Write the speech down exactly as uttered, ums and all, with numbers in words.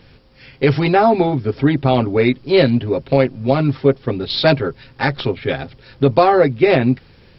If we now move the three-pound weight in to a point one foot from the center axle shaft, the bar again